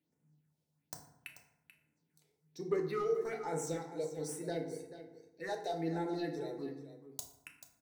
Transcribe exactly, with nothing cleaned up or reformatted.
Tugbedzewo ƒe azã le xɔ sia gbe, eya ta mina míadzra ɖo.